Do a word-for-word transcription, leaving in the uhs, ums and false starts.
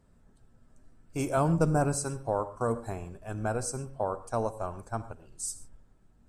He owned the Medicine Park Propane and Medicine Park Telephone companies.